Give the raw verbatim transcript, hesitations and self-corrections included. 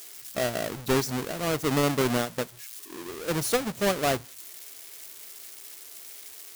uh, Jason, I don't know if you remember or not, but at a certain point, like,